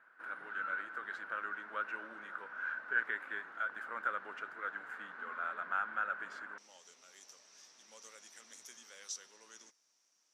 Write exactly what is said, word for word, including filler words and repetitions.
La moglie e il marito che si parli un linguaggio unico, perché che, di fronte alla bocciatura di un figlio, la, la mamma la pensa in un modo, il marito in modo radicalmente diverso, ecco, lo vedo